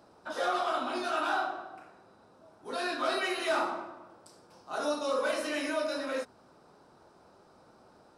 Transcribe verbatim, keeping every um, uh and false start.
கேவலமான மனிதனா? உடலில் வலிமை இல்லையா? அறுபத்தோரு வயசுல இருபத்தஞ்சு வயசு